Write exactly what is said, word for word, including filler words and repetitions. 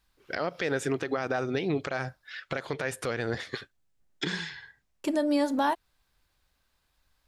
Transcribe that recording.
É uma pena você não ter guardado nenhum pra, pra contar a história, né? Que das minhas bar...